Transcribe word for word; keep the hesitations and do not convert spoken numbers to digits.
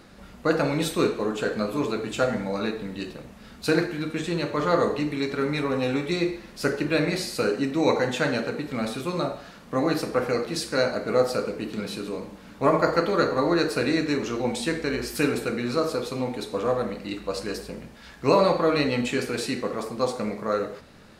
Поэтому не стоит поручать надзор за печами малолетним детям. В целях предупреждения пожаров, гибели и травмирования людей с октября месяца и до окончания отопительного сезона проводится профилактическая операция «Отопительный сезон», в рамках которой проводятся рейды в жилом секторе с целью стабилизации обстановки с пожарами и их последствиями. Главное управление эм че эс России по Краснодарскому краю